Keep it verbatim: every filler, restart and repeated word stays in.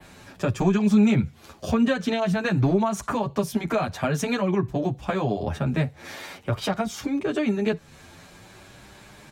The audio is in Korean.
자, 조정수님, 혼자 진행하시는데 노마스크 어떻습니까? 잘생긴 얼굴 보고 파요 하셨는데 역시 약간 숨겨져 있는 게